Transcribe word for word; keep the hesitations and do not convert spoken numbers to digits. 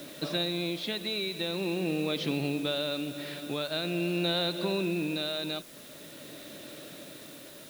بأسا شديدا وشهبا وأنا كنا